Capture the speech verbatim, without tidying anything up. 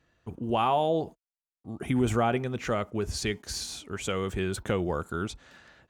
while he was riding in the truck with six or so of his coworkers,